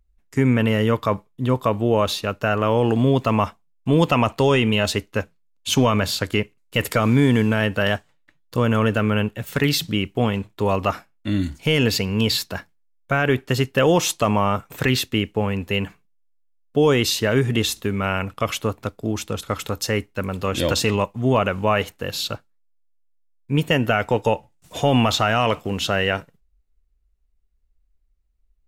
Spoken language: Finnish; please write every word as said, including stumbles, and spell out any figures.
kymmeniä joka, joka vuosi ja täällä on ollut muutama, muutama toimija sitten Suomessakin, ketkä on myynyt näitä ja toinen oli tämmöinen Frisbee Point tuolta mm. Helsingistä. Päädyitte sitten ostamaan Frisbee Pointin pois ja yhdistymään kaksituhattakuusitoista kaksituhattaseitsemäntoista Joo. silloin vuoden vaihteessa. Miten tämä koko homma sai alkunsa ja